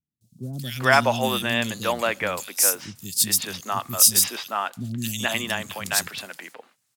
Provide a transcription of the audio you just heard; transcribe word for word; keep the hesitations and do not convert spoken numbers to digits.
grab a hold of them and don't let go, because it's just not mo- it's just not ninety-nine point nine percent of people.